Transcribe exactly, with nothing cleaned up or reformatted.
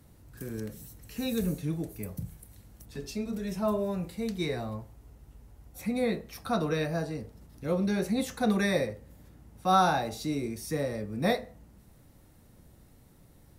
그 케이크 좀 들고 올게요. 제 친구들이 사온 케이크예요. 생일 축하 노래 해야지. 여러분들 생일 축하 노래 오, 육, 칠, 팔